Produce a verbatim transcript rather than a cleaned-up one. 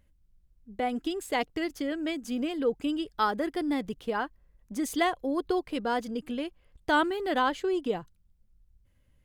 Banking sector च में जि'नें लोकें गी आदर कन्नै दिक्खेआ, जिसलै ओह् धोखेबाज निकले तां में निराश होई गेआ।